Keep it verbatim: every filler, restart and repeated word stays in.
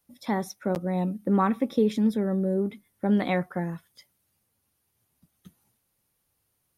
test program, the modifications were removed from the aircraft.